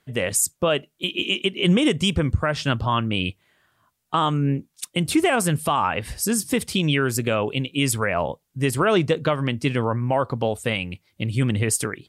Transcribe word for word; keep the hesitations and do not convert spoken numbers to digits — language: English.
this, but it, it, it made a deep impression upon me. Um, in two thousand five, so this is fifteen years ago in Israel, the Israeli government did a remarkable thing in human history.